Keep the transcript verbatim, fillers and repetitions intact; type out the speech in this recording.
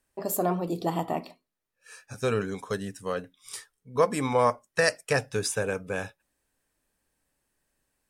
Köszönöm, hogy itt lehetek. Hát örülünk, hogy itt vagy. Gabi, ma te kettős szerepbe